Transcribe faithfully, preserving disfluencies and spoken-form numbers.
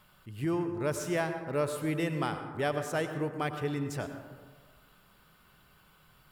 यो रसिया र स्विडेनमा व्यावसायिक रूपमा खेलिन्छ।